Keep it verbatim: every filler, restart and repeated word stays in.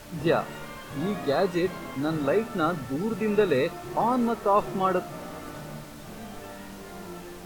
ನಿಜ, ಈ ಗ್ಯಾಜೆಟ್ ನನ್ನ ಲೈಟ್ನ ದೂರದಿಂದಲೇ ಆನ್ ಮತ್ತು ಆಫ್ ಮಾಡುತ್ತೆ.